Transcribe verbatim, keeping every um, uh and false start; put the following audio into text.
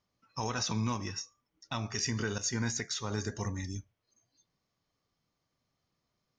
Ahora son novias, aunque sin relaciones sexuales de por medio.